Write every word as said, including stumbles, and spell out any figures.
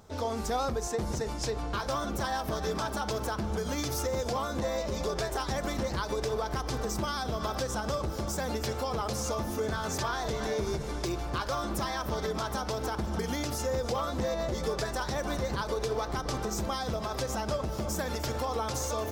Come tell me, say, say, say, I don't tire for the matter, but I believe, say, one day it go better. Every day I go to work, I put a smile on my face. I know, send if you call, I'm suffering and smiling. Eh, eh. I don't tire for the matter, but I believe, say, one day it go better. Every day I go to work, I put a smile on my face. I know, send if you call, I'm suffering.